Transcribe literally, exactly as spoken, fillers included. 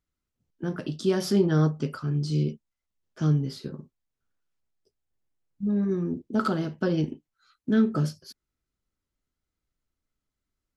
なんか生きやすいなって感じたんですよ。うん。だからやっぱり、なんか